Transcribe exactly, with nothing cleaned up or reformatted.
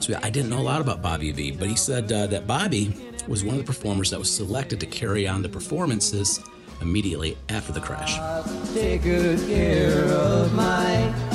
I didn't know a lot about Bobby Vee, but he said uh, that Bobby was one of the performers that was selected to carry on the performances immediately after the crash. Take good care of my